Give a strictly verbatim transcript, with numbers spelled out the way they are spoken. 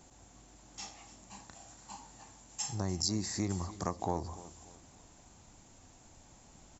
найди фильм прокол